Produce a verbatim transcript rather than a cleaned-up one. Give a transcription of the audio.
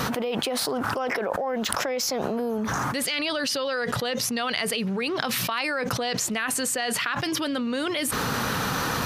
but it just looked like an orange crescent moon. This annular solar eclipse, known as a ring of fire eclipse, NASA says happens when the moon is